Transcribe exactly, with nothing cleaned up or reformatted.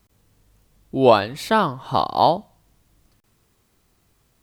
晚上好。